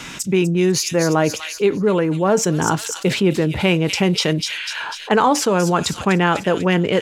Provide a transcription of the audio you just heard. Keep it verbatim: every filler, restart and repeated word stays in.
being used there like it really was enough if he had been paying attention. And also I want to point out that when it